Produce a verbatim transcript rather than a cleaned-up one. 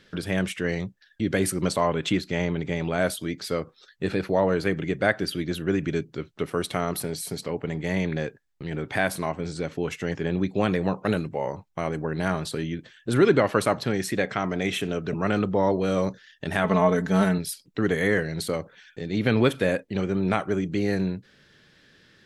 his hamstring. He basically missed all the Chiefs game in the game last week. So if, if Waller is able to get back this week, this would really be the, the, the first time since since the opening game that, you know, the passing offense is at full strength. And in week one, they weren't running the ball while they were now. And so you, it's really our first opportunity to see that combination of them running the ball well and having all their guns through the air. And so, and even with that, you know, them not really being